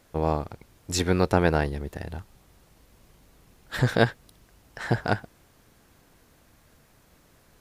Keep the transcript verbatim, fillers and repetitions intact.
のは自分のためなんやみたいな。